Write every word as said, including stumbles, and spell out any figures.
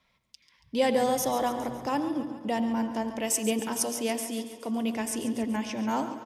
Dia adalah seorang rekan dan mantan Presiden Asosiasi Komunikasi Internasional